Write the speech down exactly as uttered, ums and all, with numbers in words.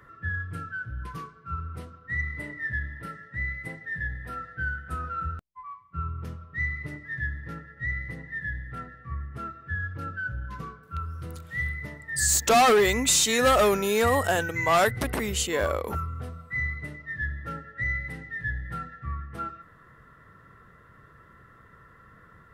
Starring Sheila O'Neill and Mark Patricio.